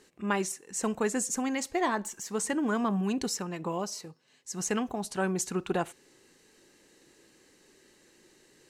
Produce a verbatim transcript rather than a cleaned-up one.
Mas são coisas, são inesperadas. Se você não ama muito o seu negócio, se você não constrói uma estrutura